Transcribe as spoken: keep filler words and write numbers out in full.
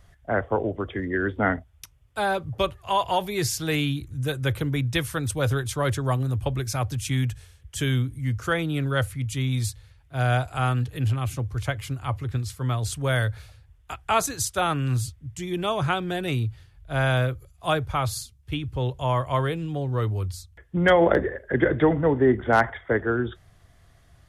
uh, for over two years now. Uh, but obviously th- there can be difference whether it's right or wrong in the public's attitude to Ukrainian refugees uh, and international protection applicants from elsewhere. As it stands, do you know how many uh, I PASS people are, are in Mulroy Woods? No, I, I don't know the exact figures.